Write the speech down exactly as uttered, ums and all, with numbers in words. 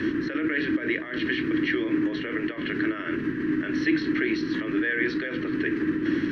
celebrated by the Archbishop of Tuam, Most Reverend Doctor Canaan, and six priests from the various Gaeltachtaí.